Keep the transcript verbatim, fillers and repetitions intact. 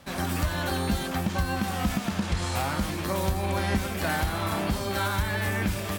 I'm going down the line.